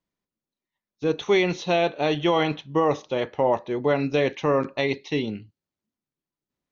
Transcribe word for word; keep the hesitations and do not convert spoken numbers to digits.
The twins had a joint birthday party when they turned eighteen.